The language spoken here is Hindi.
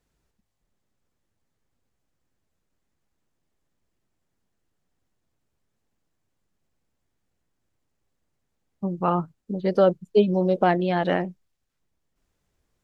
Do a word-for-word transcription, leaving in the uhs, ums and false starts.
वाह, मुझे तो अभी से ही मुंह में पानी आ रहा है।